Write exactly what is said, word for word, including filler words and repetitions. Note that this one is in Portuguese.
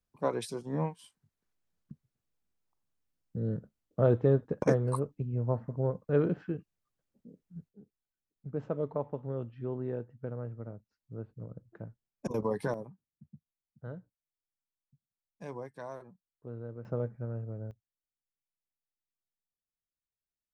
Cara, extras nenhuns. Hum. Olha, tem, tem, ai, mas eu- ih, o Alfa Romeo. Eu, eu fui- eu pensava que o Alfa Romeo de Giulia tipo, era mais barato, mas não é cá. É bué caro. Hã? É bué caro. Pois é, pensava que era mais barato.